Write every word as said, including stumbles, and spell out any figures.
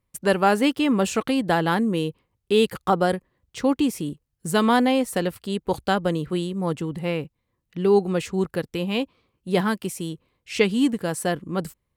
دروازے کے مشرقی دالان میں ایک قبر چھوٹی سی زمانہ سلف کی پختہ بنی ہوئی موجود ہے لوگ مشہور کرتے ہیں یہاں کسی شہید کا سر مدفون